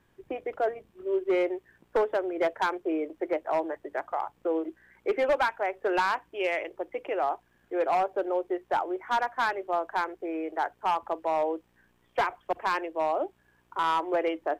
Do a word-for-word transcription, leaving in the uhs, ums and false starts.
typically using social media campaigns to get our message across. So if you go back like to last year in particular, you would also notice that we had a carnival campaign that talked about straps for carnival, um, whether it's a